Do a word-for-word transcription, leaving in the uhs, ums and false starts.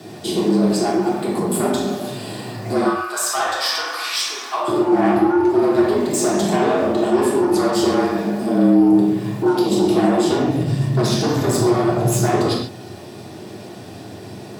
wie soll ich sagen, abgekupfert. Das zweite Stück steht auch im Werk. Da gibt es ja Trolle und Elfen und solche niedlichen Kerlchen. Das Stück, das wir als zweites